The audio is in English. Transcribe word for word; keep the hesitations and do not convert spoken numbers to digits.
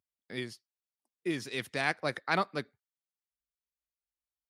is is if Dak like, I don't like